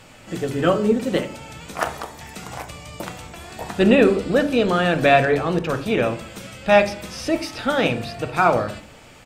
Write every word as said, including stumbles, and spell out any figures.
because we don't need it today. The new lithium-ion battery on the Torqeedo packs six times the power